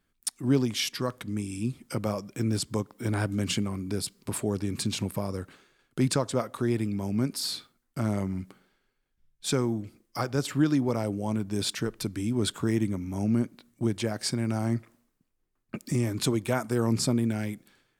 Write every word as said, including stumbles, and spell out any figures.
really struck me about in this book, and I've mentioned on this before, The Intentional Father, but he talks about creating moments. Um, so I, that's really what I wanted this trip to be, was creating a moment with Jackson and I. And so we got there on Sunday night,